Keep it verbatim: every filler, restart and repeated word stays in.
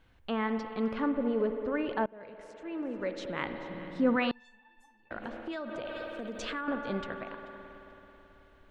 and, in company with three other extremely rich men, he arranged a field day for the town of Intervale.